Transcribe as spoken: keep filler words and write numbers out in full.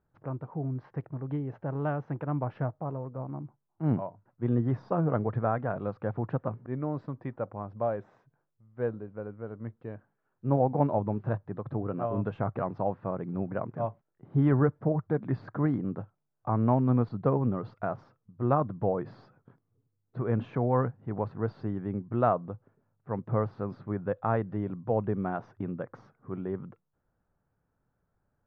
transplantationsteknologi istället. Sen kan han bara köpa alla organen. Mm. Ja. Vill ni gissa hur han går tillväga eller ska jag fortsätta? Det är någon som tittar på hans bajs väldigt, väldigt, väldigt mycket. Någon av de trettio doktorerna ja. undersöker hans avföring noggrant. Ja. He reportedly screened anonymous donors as blood boys to ensure he was receiving blood from persons with the ideal body mass index who lived